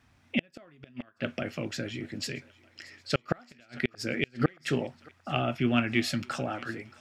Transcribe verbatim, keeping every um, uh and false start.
And it's already been marked up by folks, as you can see. So CrotchDoc is a, is a great tool uh, if you want to do some collaborating.